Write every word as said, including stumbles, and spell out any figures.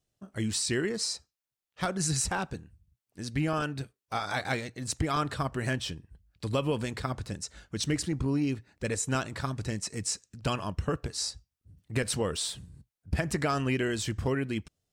Are you serious? How does this happen? It's beyond, uh, I, I, it's beyond comprehension. The level of incompetence, which makes me believe that it's not incompetence, it's done on purpose. It gets worse. Pentagon leaders reportedly